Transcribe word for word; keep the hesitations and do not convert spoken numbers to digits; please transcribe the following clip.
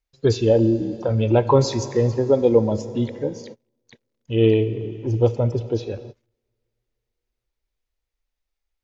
especial y también la consistencia cuando lo masticas eh, es bastante especial.